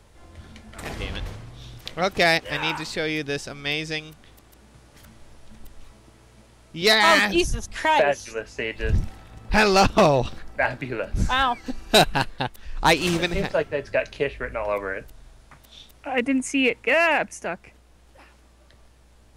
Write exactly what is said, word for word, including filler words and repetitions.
Damn it. Okay, yeah. I need to show you this amazing... Yes! Oh, Jesus Christ! Fabulous, Sages. Hello! Fabulous. Wow. I even... It seems like it's got Kish written all over it. I didn't see it. Yeah, I'm stuck.